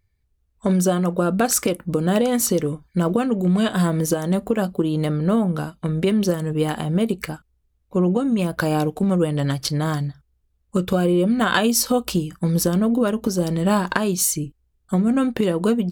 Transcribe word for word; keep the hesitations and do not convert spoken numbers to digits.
Omuzaano gwa basketball nari ensero nagwo ni gumwe aha mizaano ekurakuriine munonga omu by'emizaano bya Amerika kuruga omu myaka ya rukumi rwenda na kinaana. Otwariremu na ice hockey, omuzaano ogu barikuzaanira aha ice hamwe n'omupiira gw'ebigyere